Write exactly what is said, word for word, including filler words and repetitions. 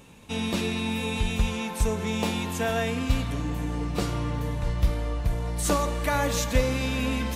Co více lejdu, co každý